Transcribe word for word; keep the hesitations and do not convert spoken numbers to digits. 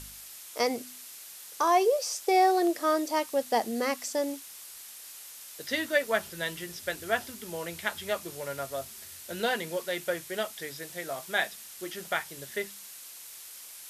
And are you still in contact with that Maxon? The two Great Western engines spent the rest of the morning catching up with one another and learning what they'd both been up to since they last met, which was back in the fifties.